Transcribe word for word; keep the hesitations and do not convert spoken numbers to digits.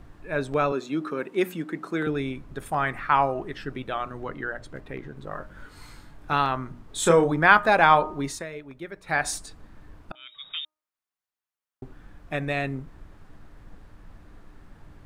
as well as you could if you could clearly define how it should be done or what your expectations are. Um, so we map that out. We say, we give a test, and then